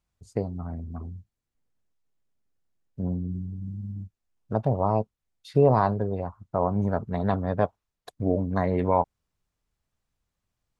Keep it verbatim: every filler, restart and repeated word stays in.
เสียหน่อยเนาะอืมแล้วแบบว่าชื่อร้านเลยอะครับแต่ว่ามีแบบแนะนำไหมแบบวงในบอก